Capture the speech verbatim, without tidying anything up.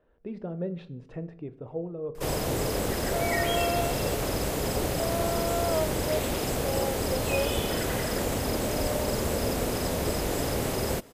These dimensions tend to give the whole lower part.